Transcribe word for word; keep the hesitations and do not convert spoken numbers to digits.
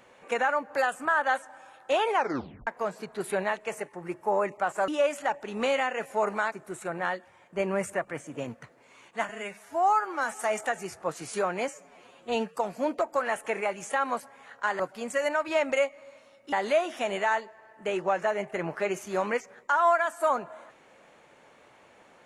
quedaron plasmadas en la reforma constitucional que se publicó el pasado. Y es la primera reforma constitucional de nuestra presidenta. Las reformas a estas disposiciones, en conjunto con las que realizamos a los quince de noviembre, y la Ley General de Igualdad entre Mujeres y Hombres, ahora son